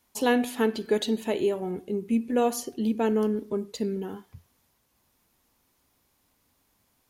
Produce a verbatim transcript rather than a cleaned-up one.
Ausland fand die Göttin Verehrung in Byblos, Libanon und Timna.